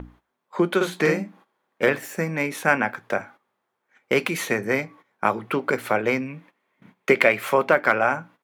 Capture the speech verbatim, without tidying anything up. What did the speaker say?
Χούτος δε έλθεν εις άνακτα. Έκυσε δε αυτού κεφαλήν τε καηφότα καλά